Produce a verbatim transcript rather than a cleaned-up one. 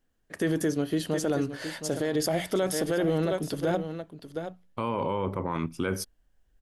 اكتيفيتيز مفيش مثلا سفاري؟ صحيح طلعت سفاري بما انك كنت في دهب. اه اه طبعا طلعت